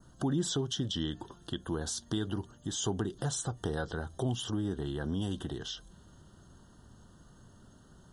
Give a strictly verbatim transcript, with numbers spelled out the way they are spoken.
Por isso eu te digo que tu és Pedro, e sobre esta pedra construirei a minha igreja.